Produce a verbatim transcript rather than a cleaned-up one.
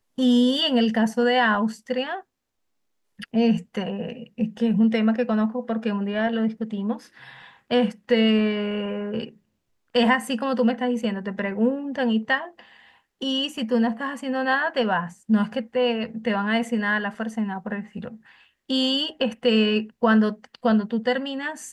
Y en el caso de Austria, este, es que es un tema que conozco porque un día lo discutimos, este, es así como tú me estás diciendo, te preguntan y tal. Y si tú no estás haciendo nada, te vas. No es que te, te van a decir nada a la fuerza y nada por decirlo. Y este, cuando, cuando tú terminas